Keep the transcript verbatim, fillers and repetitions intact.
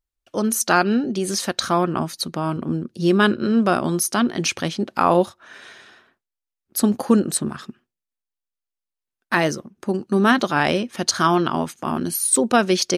uns dann dieses Vertrauen aufzubauen, um jemanden bei uns dann entsprechend auch zum Kunden zu machen. Also, Punkt Nummer drei, Vertrauen aufbauen, ist super wichtig